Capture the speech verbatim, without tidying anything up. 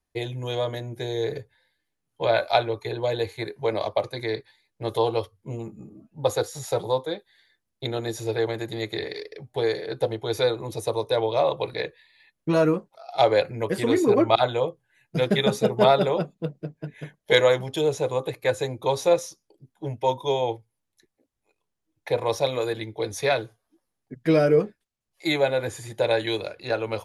él nuevamente, o a, a lo que él va a elegir. Bueno, aparte que no todos los... va a ser sacerdote y no necesariamente tiene que... Puede, también puede ser un sacerdote abogado, porque... Claro. A ver, no Eso quiero mismo, ser igual. malo, no quiero ser malo, pero hay muchos sacerdotes que hacen cosas un poco que rozan lo delincuencial. Claro. Y van a necesitar ayuda, y a lo mejor